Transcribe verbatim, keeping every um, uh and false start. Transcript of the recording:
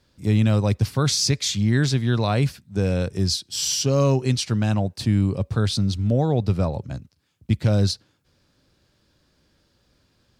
You know, like the first six years of your life the is so instrumental to a person's moral development, because